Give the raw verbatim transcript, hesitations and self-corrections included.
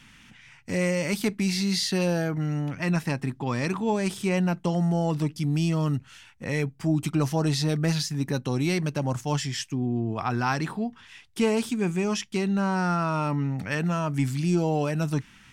Ε, έχει επίσης ε, ένα θεατρικό έργο, έχει ένα τόμο δοκιμίων ε, που κυκλοφόρησε μέσα στη δικτατορία, οι μεταμορφώσεις του Αλάριχου, και έχει βεβαίως και ένα, ένα βιβλίο, ένα δοκιμίο